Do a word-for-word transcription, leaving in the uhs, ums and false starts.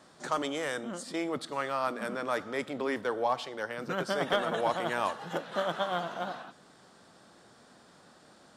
coming in, mm. seeing what's going on, and then like making believe they're washing their hands at the sink and then walking out.